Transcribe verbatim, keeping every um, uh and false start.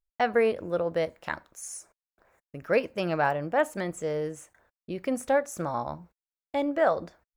Every little bit counts. The great thing about investments is you can start small and build.